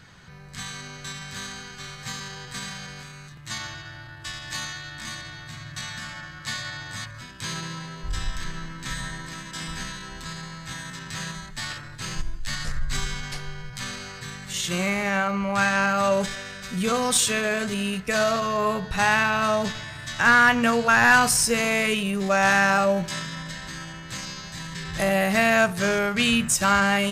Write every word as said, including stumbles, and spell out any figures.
ShamWow, you'll surely go, pal. I know I'll say wow every time.